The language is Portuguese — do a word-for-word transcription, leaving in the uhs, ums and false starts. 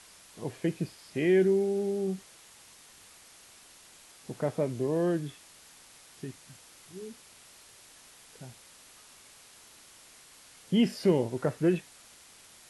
O feiticeiro... O caçador de... Isso! O caçador de...